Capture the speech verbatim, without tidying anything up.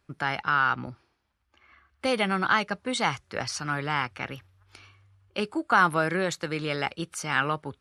sunnuntai-aamu. Teidän on aika pysähtyä, sanoi lääkäri. Ei kukaan voi ryöstöviljellä itseään loputtomiin.